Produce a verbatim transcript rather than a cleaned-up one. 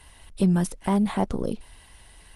It must end happily.